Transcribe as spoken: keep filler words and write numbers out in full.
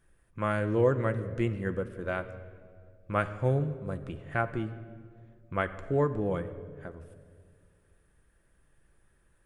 My Lord might have been here but for that. My home might be happy. My poor boy have a